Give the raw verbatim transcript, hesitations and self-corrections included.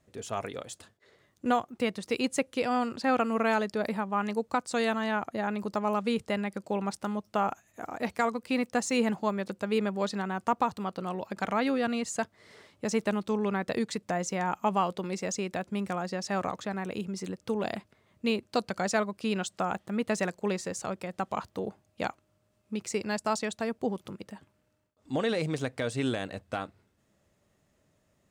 sarjoista? No tietysti itsekin olen seurannut reaalityö ihan vaan niin kuin katsojana ja, ja niin kuin tavallaan viihteen näkökulmasta, mutta ehkä alkoi kiinnittää siihen huomiota, että viime vuosina nämä tapahtumat on ollut aika rajuja niissä ja sitten on tullut näitä yksittäisiä avautumisia siitä, että minkälaisia seurauksia näille ihmisille tulee. Niin totta kai se alkoi kiinnostaa, että mitä siellä kulisseissa oikein tapahtuu ja miksi näistä asioista ei ole puhuttu mitään. Monille ihmisille käy silleen, että